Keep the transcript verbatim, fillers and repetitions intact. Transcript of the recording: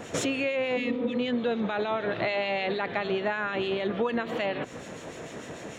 sigue poniendo en valor eh, la calidad y el buen hacer.